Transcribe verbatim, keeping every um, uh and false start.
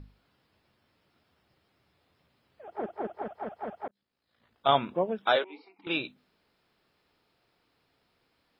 Um, What was I recently